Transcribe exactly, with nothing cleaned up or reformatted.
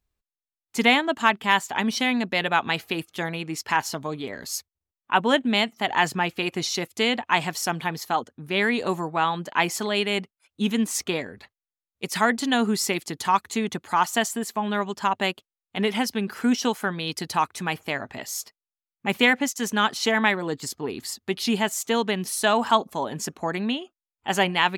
Today on the podcast, I'm sharing a bit about my faith journey these past several years. I will admit that as my faith has shifted, I have sometimes felt very overwhelmed, isolated, even scared. It's hard to know who's safe to talk to to process this vulnerable topic, and it has been crucial for me to talk to my therapist. My therapist does not share my religious beliefs, but she has still been so helpful in supporting me as I navigate